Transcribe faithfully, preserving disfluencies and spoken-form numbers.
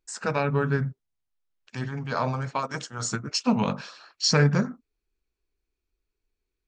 kadar böyle derin bir anlam ifade etmiyor senin için ama şeyde